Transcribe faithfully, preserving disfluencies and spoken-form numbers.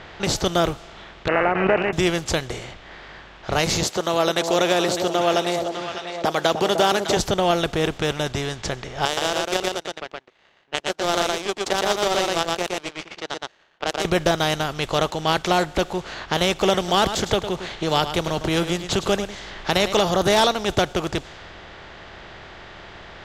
ఇస్తున్నారు. పిల్లలందరినీ దీవించండి. రైస్ ఇస్తున్న వాళ్ళని, కూరగాయలు ఇస్తున్న వాళ్ళని, తమ డబ్బును దానం చేస్తున్న వాళ్ళని పేరు పేరున దీవించండి. ప్రతి బిడ్డ నాయన మీ కొరకు మాట్లాడుటకు, అనేకులను మార్చుటకు ఈ వాక్యమును ఉపయోగించుకొని అనేకుల హృదయాలను మీ తట్టుకు తిప్ప